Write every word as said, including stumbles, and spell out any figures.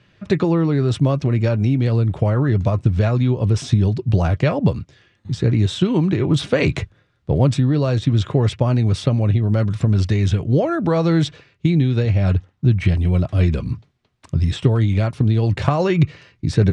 skeptical earlier this month when he got an email inquiry about the value of a sealed Black Album. He said he assumed it was fake. But once he realized he was corresponding with someone he remembered from his days at Warner Brothers, he knew they had the genuine item. The story he got from the old colleague, he said,